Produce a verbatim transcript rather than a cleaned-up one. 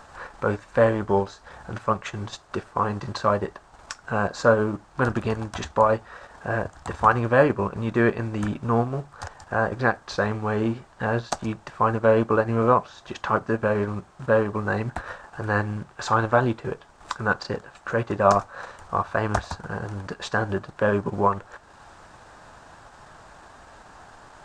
both variables and functions defined inside it. Uh, so I'm going to begin just by uh, defining a variable, and you do it in the normal, uh, exact same way as you define a variable anywhere else. Just type the variable variable name and then assign a value to it, and that's it. I've created our our famous and standard variable one.